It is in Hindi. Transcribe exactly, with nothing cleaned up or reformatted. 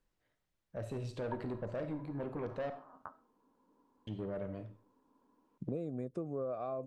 ऐसे हिस्टोरिकली पता है? क्योंकि मेरे को लगता है के बारे में। नहीं मैं तो आ,